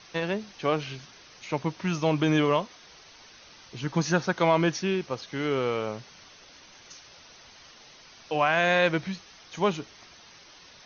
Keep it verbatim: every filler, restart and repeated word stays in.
Tu vois, je, je suis un peu plus dans le bénévolat. Je considère ça comme un métier parce que euh, ouais, mais plus, tu vois, je